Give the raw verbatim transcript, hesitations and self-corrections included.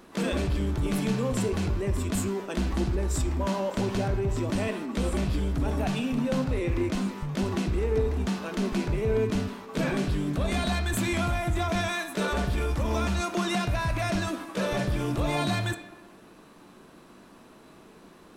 If you know say he bless you too and he go bless you more, oh yeah, raise your hand. Maka inyo mereki, only mereki, and no be mereki. Oh yeah, let me see you raise your hands now. Oh, I know bull ya kagelu. Oh yeah, let me.